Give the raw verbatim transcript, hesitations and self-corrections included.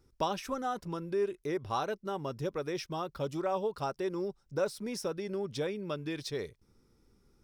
પાર્શ્વનાથ મંદિર એ ભારતના મધ્ય પ્રદેશમાં ખજુરાહો ખાતેનું દસમી સદીનું જૈન મંદિર છે.